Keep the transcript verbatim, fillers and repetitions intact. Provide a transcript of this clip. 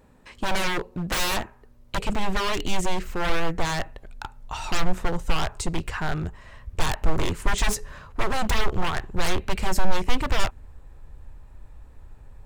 You know, that it can be very easy for that harmful thought to become that belief, which is what we don't want, right? Because when we think about